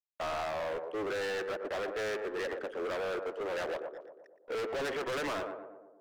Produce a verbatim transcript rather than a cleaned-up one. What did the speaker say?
a octubre prácticamente tendríamos que asegurar el consumo de agua. Eh, ¿Cuál es el problema?